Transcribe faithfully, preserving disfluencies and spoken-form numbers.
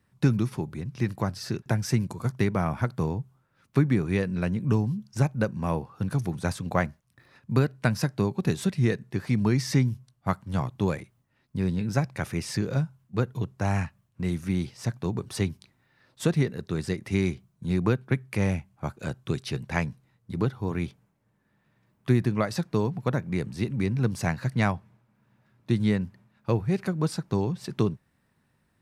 tương đối phổ biến liên quan đến sự tăng sinh của các tế bào hắc tố, với biểu hiện là những đốm rát đậm màu hơn các vùng da xung quanh. Bớt tăng sắc tố có thể xuất hiện từ khi mới sinh hoặc nhỏ tuổi, như những rát cà phê sữa, bớt ota, navy sắc tố bẩm sinh, xuất hiện ở tuổi dậy thì như bớt Ricke hoặc ở tuổi trưởng thành như bớt Hori. Tùy từng loại sắc tố mà có đặc điểm diễn biến lâm sàng khác nhau. Tuy nhiên, hầu hết các bớt sắc tố sẽ tồn